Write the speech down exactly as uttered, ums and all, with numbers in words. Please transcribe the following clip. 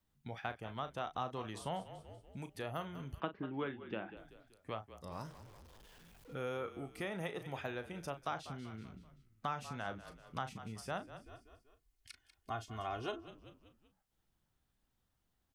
محاكمة تاع ادوليسون متهم بقتل الوالد تاعه كوا اه وكاين هيئة محلفين تاع اثناش عبد اثناش انسان اثناش راجل